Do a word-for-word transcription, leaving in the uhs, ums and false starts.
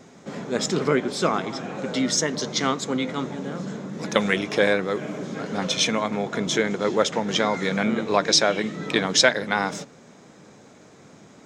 They're still a very good side, but do you sense a chance when you come here now? I don't really care about Manchester United. I'm more concerned about West Bromwich Albion, and like I said, I think, you know, second half